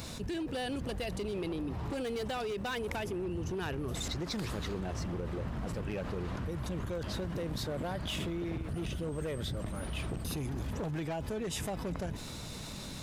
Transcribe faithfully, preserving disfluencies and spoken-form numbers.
Întâmplă, nu plătește nimeni nimic. Până ne dau ei bani, facem din buzunarul nostru. Și de ce nu-și face lumea asigurările astea obligatorii? Pentru că suntem săraci și nici nu vrem să facem. Și obligatorie și facultate.